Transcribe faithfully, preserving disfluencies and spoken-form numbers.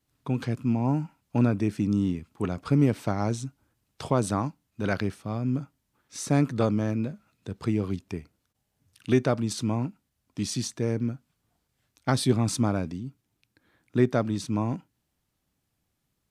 Concrètement, on a défini pour la première phase, trois ans de la réforme, cinq domaines de priorité. L'établissement du système assurance maladie, l'établissement